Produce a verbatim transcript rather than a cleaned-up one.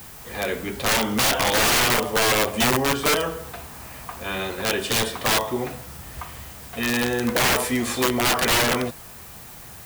Had a good time, met a lot of uh, viewers there, and had a chance to talk to them, and bought a few flea market items.